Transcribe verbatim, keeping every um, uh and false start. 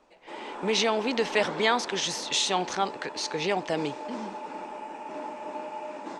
Mais j'ai envie de faire bien ce que je, je suis en train, que, ce que j'ai entamé. Mmh.